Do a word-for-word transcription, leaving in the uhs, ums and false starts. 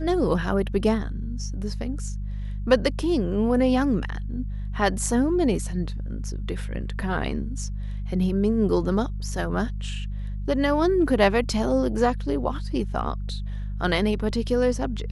know how it began," said the Sphinx, "but the king, when a young man, had so many sentiments of different kinds, and he mingled them up so much, that no one could ever tell exactly what he thought on any particular subject.